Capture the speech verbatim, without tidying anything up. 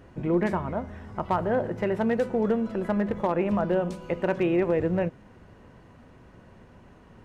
Included ആണ്. അപ്പോൾ അത് ചില സമയത്ത് കൂടും, ചില സമയത്ത് കുറയും. അത് എത്ര പേര് വരുന്നുണ്ട്